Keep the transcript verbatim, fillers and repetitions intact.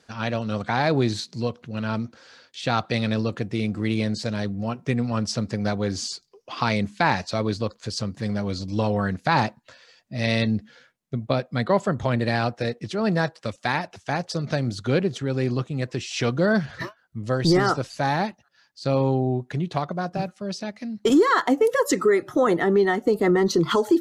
I don't know. Like I always looked when I'm shopping and I look at the ingredients and I want, didn't want something that was high in fat. So I always looked for something that was lower in fat. And, but my girlfriend pointed out that it's really not the fat. The fat's sometimes good. It's really looking at the sugar versus yeah. the fat. So can you talk about that for a second? Yeah, I think that's a great point. I mean, I think I mentioned healthy